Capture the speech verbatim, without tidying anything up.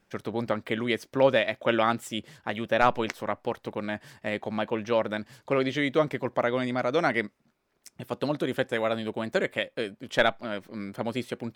a un certo punto anche lui esplode e quello anzi aiuterà poi il suo rapporto con, eh, con Michael Jordan. Quello che dicevi tu anche col paragone di Maradona, che mi ha fatto molto riflettere guardando i documentari, è che eh, c'era eh, famosissimo appunto